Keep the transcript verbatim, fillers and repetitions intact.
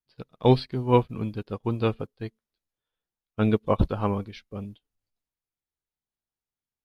ausgeworfen und der darunter verdeckt angebrachte Hammer gespannt.